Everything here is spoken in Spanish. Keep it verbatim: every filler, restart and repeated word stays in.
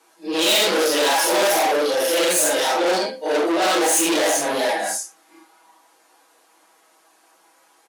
miembros de la Fuerza de Autodefensa de Japón ocupan las Islas Marianas.